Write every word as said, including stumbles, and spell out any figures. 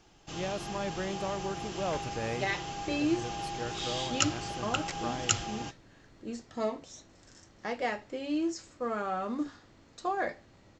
Yes, my brains are working well today. Yeah, these sheets are these, these pumps. I got these from Torque.